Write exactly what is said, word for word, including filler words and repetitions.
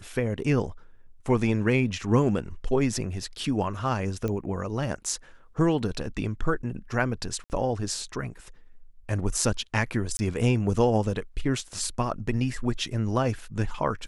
fared ill, for the enraged Roman, poising his cue on high as though it were a lance, hurled it at the impertinent dramatist with all his strength, and with such accuracy of aim withal that it pierced the spot beneath which in life the heart